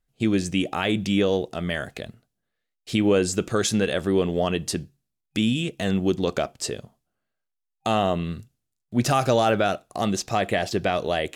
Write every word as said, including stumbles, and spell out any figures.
He was the ideal American. He was the person that everyone wanted to be and would look up to. Um, we talk a lot about on this podcast about like